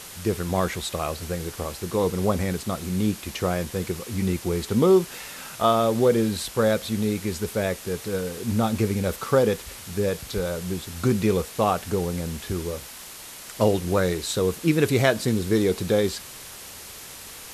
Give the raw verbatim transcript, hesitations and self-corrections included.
different martial styles and things across the globe. On one hand, it's not unique to try and think of unique ways to move. Uh, what is perhaps unique is the fact that uh, not giving enough credit that uh, there's a good deal of thought going into uh, old ways. So if, even if you hadn't seen this video, today's